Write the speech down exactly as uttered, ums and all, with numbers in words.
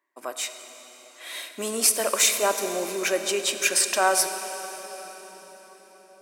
Minister oświaty mówił, że dzieci przez czas